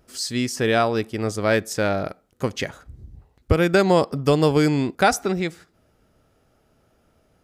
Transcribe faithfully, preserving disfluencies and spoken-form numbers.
в свій серіал, який називається «Ковчег». Перейдемо до новин кастингів.